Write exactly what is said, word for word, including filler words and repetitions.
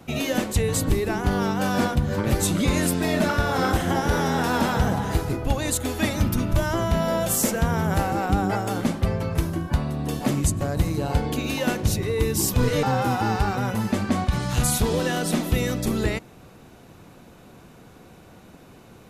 Ia te esperar, te esperar, depois que o vento passar, estarei aqui a te esperar. As folhas o vento leva.